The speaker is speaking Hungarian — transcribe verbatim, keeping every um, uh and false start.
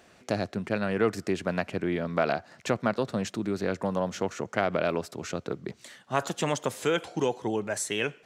tehetünk ellen, hogy a rögzítésben ne kerüljön bele. Csak mert otthoni stúdiózás, gondolom sok-sok kábel, elosztó, stb. Hát, hogyha most a földhurokról beszél,